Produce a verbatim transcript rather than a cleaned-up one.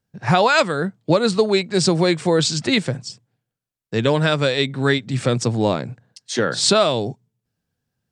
However, what is the weakness of Wake Forest's defense? They don't have a, a great defensive line. Sure. So